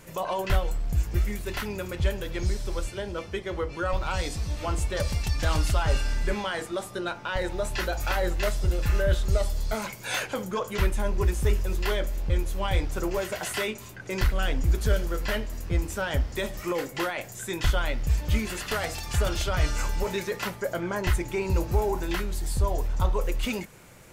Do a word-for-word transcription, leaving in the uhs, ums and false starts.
But oh no, refuse the kingdom agenda. You move to a slender figure with brown eyes. One step downside, demise, lust in the eyes, lust in the eyes, lust in the flesh, lust. Ah, have got you entangled in Satan's web, entwined to the words that I say. Incline, you can turn and repent in time. Death glow bright, sin shine. Jesus Christ, sunshine. What does it profit a man to gain the world and lose his soul? I got the king.